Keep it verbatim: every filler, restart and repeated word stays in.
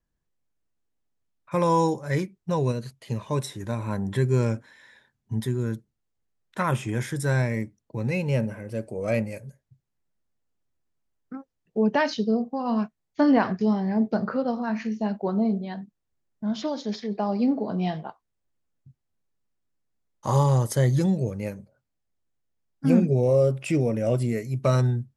Hello，哎，那我挺好奇的哈，你这个，你这个大学是在国内念的还是在国外念的？嗯，我大学的话分两段，然后本科的话是在国内念的，然后硕士是到英国念的。啊，在英国念的。英嗯国据我了解，一般